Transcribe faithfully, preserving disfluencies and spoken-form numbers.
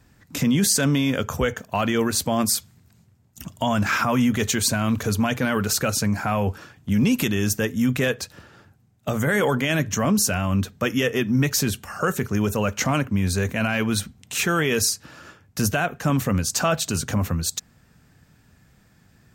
can you send me a quick audio response on how you get your sound? Because Mike and I were discussing how unique it is that you get a very organic drum sound, but yet it mixes perfectly with electronic music. And I was curious, does that come from his touch? Does it come from his... T-